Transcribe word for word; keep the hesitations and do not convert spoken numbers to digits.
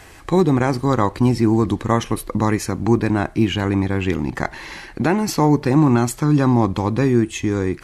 Povodom razgovora o knjizi Uvod u prošlost Borisa Budena i Želimira Žilnika. Danas ovu temu nastavljamo dodajući joj